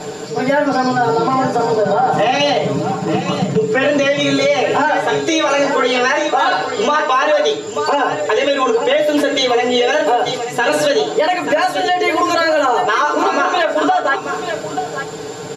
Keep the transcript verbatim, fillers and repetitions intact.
பெருந்தேவி இல்லையே சக்தி வழங்கக்கூடியவர் உமா பார்வதி. அதே மாதிரி ஒரு பேசும் சக்தியை வழங்கியவர் சரஸ்வதி. எனக்கு பேசும் சக்தியை கொடுக்குறாங்களா?